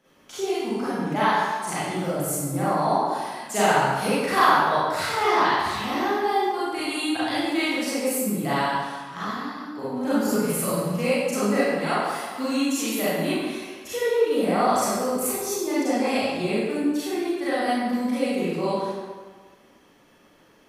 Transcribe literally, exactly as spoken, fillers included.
키에 국합니다. 자, 이것은요. 자, 백화, 뭐 카라, 다양한 꽃들이 많이들 도착했습니다. 아, 꽃무덤 속에서 오는데 정답은요. 구이칠삼 님 튤립이에요. 저도 삼십 년 전에 예쁜 튤립 들어간 부케 들고